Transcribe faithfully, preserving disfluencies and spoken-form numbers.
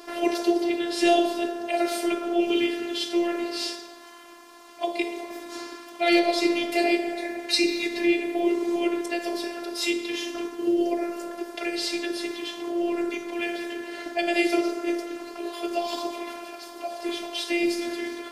Voortstond in eenzelfde erfelijk onderliggende stoornis. Ook in, maar je was in die tijd psychiatrie geworden, net als dat zit tussen de oren, depressie, dat zit tussen de oren, bipolair. En men heeft altijd net gedacht, dat is nog steeds natuurlijk.